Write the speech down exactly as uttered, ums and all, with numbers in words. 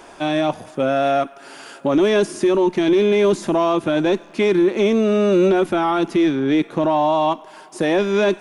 لا يخفى ونيسرك لليسرى فذكر إن نفعت الذكرى سيذكر